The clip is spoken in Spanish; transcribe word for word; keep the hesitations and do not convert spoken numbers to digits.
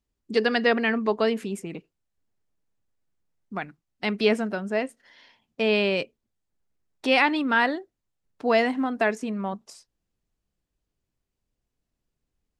Yo también te voy a poner un poco difícil. Bueno, empiezo entonces. Eh, ¿qué animal puedes montar sin mods?